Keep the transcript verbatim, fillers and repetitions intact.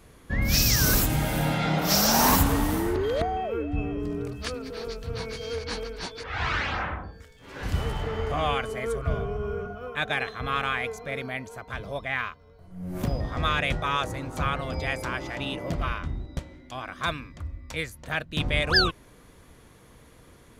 गौर से सुनो, अगर हमारा एक्सपेरिमेंट सफल हो गया तो हमारे पास इंसानों जैसा शरीर होगा और हम इस धरती पे रूल